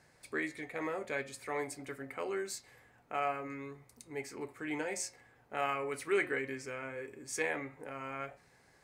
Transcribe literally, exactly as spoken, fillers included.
sprays can come out. I just throw in some different colors, um, makes it look pretty nice. Uh, what's really great is uh, Sam uh,